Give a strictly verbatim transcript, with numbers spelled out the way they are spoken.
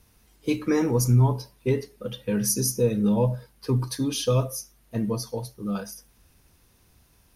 Hickman was not hit but her sister-in-law took two shots and was hospitalized.